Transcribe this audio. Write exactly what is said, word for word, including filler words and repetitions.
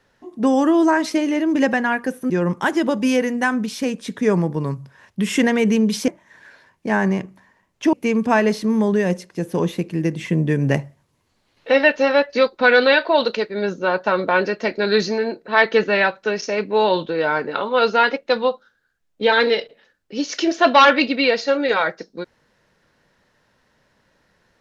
Doğru olan şeylerin bile ben arkasını diyorum. Acaba bir yerinden bir şey çıkıyor mu bunun? Düşünemediğim bir şey. Yani çok ettiğim paylaşımım oluyor açıkçası o şekilde düşündüğümde. Evet, evet, yok, paranoyak olduk hepimiz zaten. Bence teknolojinin herkese yaptığı şey bu oldu yani. Ama özellikle bu, yani hiç kimse Barbie gibi yaşamıyor artık bu